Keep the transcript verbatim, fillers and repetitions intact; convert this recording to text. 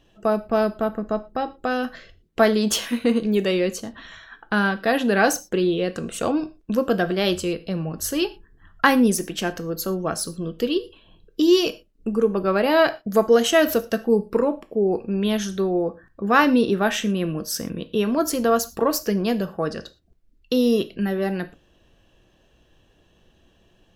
Па-па-па-па-па-па-па полить не даете. А каждый раз при этом всем вы подавляете эмоции, они запечатываются у вас внутри и, грубо говоря, воплощаются в такую пробку между вами и вашими эмоциями. И эмоции до вас просто не доходят. И, наверное,